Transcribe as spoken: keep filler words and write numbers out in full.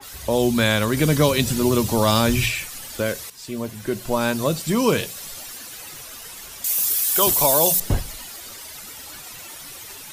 Oh man, are we gonna go into the little garage? That seemed like a good plan. Let's do it. Go, Carl.